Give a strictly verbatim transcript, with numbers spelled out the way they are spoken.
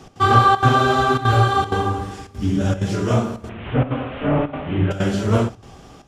rock, rock, Elijah rock, rock, rock, Elijah rock.